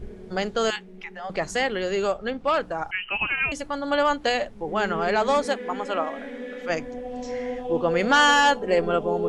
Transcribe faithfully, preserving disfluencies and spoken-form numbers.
momento de que tengo que hacerlo. Yo digo, no importa, como hice cuando me levanté, pues bueno, era doce, vamos a hacerlo ahora. Perfecto. Busco mi mat, me lo pongo muy